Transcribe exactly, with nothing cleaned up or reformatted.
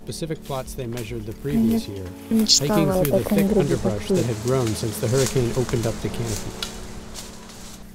Specific plots they measured the previous year, hiking through the thick underbrush that had grown since the hurricane opened up the canopy.